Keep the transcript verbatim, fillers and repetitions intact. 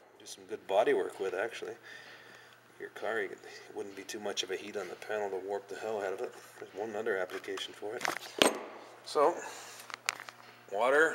Do some good body work with, actually. Your car, it wouldn't be too much of a heat on the panel to warp the hell out of it. There's one other application for it. So, water,